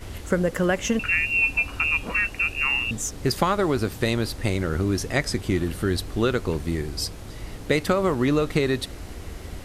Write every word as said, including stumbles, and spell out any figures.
From the collection... His father was a famous painter who was executed for his political views. Beethoven relocated to